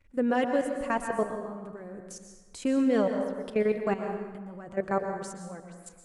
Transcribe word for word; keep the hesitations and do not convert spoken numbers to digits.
The mud was impassable along the roads. Two mills were carried away, and the weather got worse and worse.